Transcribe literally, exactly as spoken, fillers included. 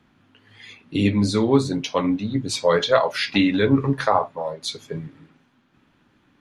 Ebenso sind Tondi bis heute auf Stelen und Grabmalen zu finden.